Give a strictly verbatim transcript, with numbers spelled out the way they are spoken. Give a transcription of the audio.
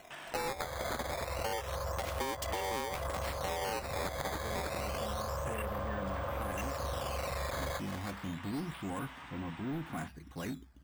Blue source from a blue plastic plate.